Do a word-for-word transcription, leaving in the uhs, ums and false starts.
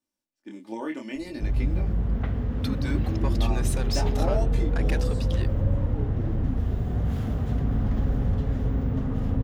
Tous deux comportent une salle centrale à quatre piliers.